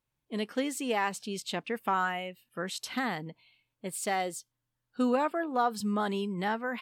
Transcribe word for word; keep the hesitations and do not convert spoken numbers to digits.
In Ecclesiastes chapter five, verse ten, it says, "Whoever loves money never